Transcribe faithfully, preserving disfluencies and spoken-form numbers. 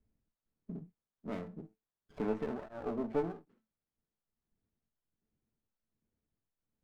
É, se você, o povo